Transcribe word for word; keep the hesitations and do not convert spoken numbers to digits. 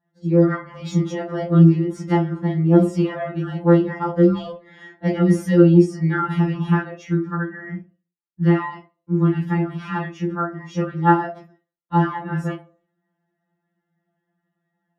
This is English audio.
your relationship, like when we would sit down and plan meals together, I'd be like, wait, you're helping me? Like I was so used to not having had a true partner that when I finally had a true partner showing up, um, I was like,